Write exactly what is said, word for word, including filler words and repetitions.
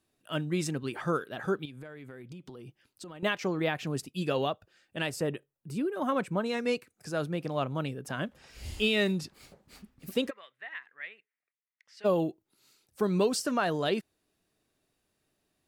unreasonably hurt. That hurt me very, very deeply. So my natural reaction was to ego up. And I said, do you know how much money I make? Because I was making a lot of money at the time. And think about that, right? So for most of my life,